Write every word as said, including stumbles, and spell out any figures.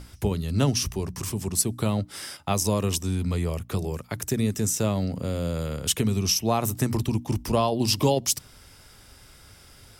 Ponha não expor, por favor, o seu cão às horas de maior calor. Há que terem atenção uh, às queimaduras solares, a temperatura corporal, os golpes de...